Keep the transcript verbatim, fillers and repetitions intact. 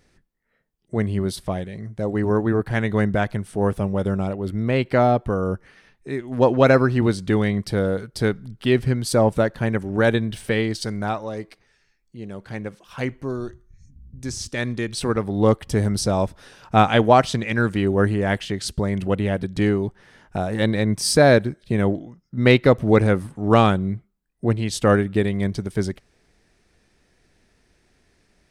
when he was fighting, that we were we were kind of going back and forth on whether or not it was makeup or it, what whatever he was doing to to give himself that kind of reddened face and that, like, you know, kind of hyper distended sort of look to himself. Uh, I watched an interview where he actually explained what he had to do, uh, and and said, you know, makeup would have run when he started getting into the physical.